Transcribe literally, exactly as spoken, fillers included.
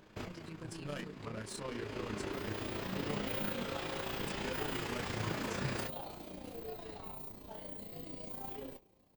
And did you believe tonight, you when I saw your doings, buddy, together we like